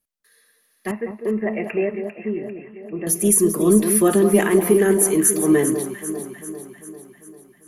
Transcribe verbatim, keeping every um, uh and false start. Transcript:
Das ist unser erklärtes Ziel, und aus diesem Grund fordern wir ein Finanzinstrument.